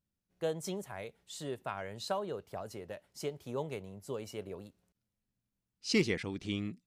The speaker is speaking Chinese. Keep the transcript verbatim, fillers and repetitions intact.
跟精材是法人稍有调节的，先提供给您做一些留意。谢谢收听。